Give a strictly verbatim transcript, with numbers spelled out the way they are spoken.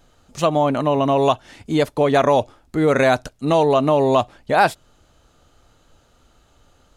Samoin nolla nolla I F K Jaro pyöreät nolla nolla ja S